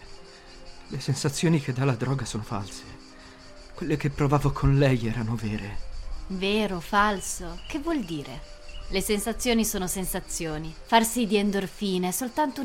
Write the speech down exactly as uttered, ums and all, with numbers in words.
Le sensazioni che dà la droga sono false. Quelle che provavo con lei erano vere. Vero, falso? Che vuol dire? Le sensazioni sono sensazioni. Farsi di endorfine è soltanto